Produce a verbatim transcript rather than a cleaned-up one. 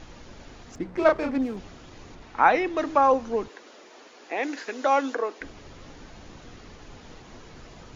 The Club Avenue, I Merbau Road, and Hendon Road.